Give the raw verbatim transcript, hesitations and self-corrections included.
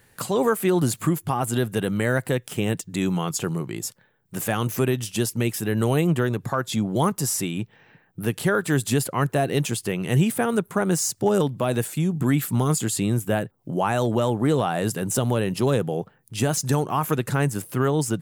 Cloverfield is proof positive that America can't do monster movies. The found footage just makes it annoying during the parts you want to see. The characters just aren't that interesting, and he found the premise spoiled by the few brief monster scenes that, while well realized and somewhat enjoyable, just don't offer the kinds of thrills that